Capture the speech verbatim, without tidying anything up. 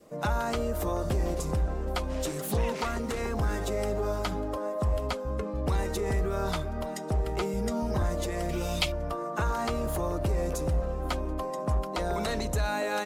I forget chifu kwande mwachedwa mwachedwa inu mwachedwa I forget yeah. Unanitaya